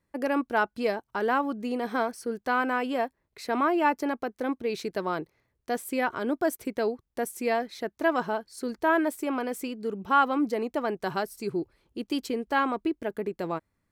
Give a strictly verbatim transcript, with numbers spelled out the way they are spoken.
नगरं प्राप्य अलावुद्दीनः सुल्तानाय क्षमायाचनपत्रं प्रेषितवान्, तस्य अनुपस्थितौ तस्य शत्रवः सुल्तानस्य मनसि दुर्भावं जनितवन्तः स्युः इति चिन्तामपि प्रकटितवान्।